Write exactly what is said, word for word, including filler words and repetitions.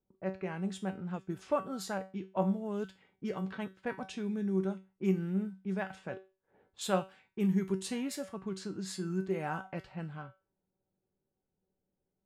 at gerningsmanden har befundet sig i området i omkring femogtyve minutter inden i hvert fald. Så en hypotese fra politiets side, det er, at han har